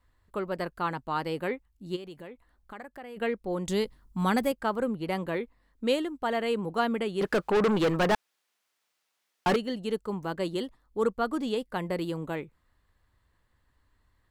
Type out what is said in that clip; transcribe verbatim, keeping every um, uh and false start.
கொள்வதற்கான பாதைகள், ஏரிகள், கடற்கரைகள் போன்று மனதைக் கவரும் இடங்கள் மேலும் பலரை முகாமிட இருக்கக்கூடும் என்பதால், அருகில் இருக்கும் வகையில் ஒரு பகுதியைக் கண்டறியுங்கள்.